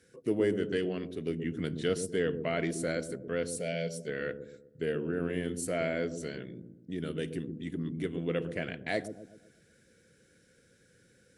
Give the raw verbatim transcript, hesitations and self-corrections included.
the way that they want it to look. You can adjust their body size, their breast size, their their rear end size, and you know they can you can give them whatever kind of accent